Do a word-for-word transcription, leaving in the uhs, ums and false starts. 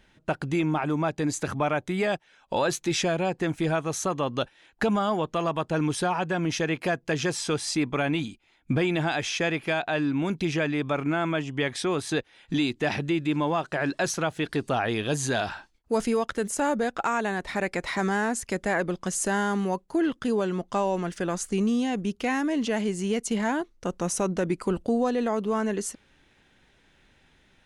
تقديم معلومات استخباراتية واستشارات في هذا الصدد، كما وطلبت المساعدة من شركات تجسس سيبراني، بينها الشركة المنتجة لبرنامج بيكسوس لتحديد مواقع الأسرى في قطاع غزة. وفي وقت سابق أعلنت حركة حماس، كتائب القسام وكل قوى المقاومة الفلسطينية بكامل جاهزيتها تتصدى بكل قوة للعدوان الإسرائيلي